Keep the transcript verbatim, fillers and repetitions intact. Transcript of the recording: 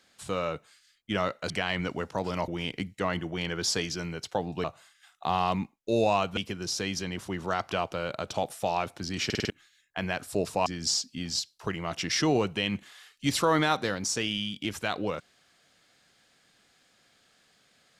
for, you know, a game that we're probably not win, going to win of a season that's probably, um, or the week of the season if we've wrapped up a, a top five position and that four five is is pretty much assured, then you throw him out there and see if that works.